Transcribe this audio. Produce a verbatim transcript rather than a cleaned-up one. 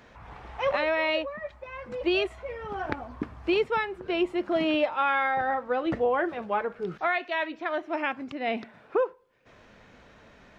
Anyway, these these ones basically are really warm and waterproof. All right, Gabby, tell us what happened today. Whew.